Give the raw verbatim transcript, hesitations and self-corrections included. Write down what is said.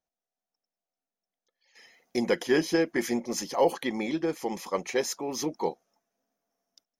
In der Kirche befinden sich auch Gemälde von Francesco Succo.